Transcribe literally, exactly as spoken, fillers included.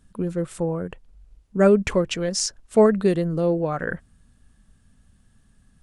River ford. Road tortuous, ford good in low water.